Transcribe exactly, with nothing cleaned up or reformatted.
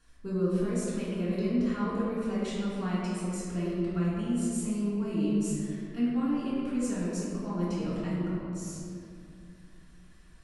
We will first make evident how the reflection of light is explained by these same waves, and why it preserves equality of angles.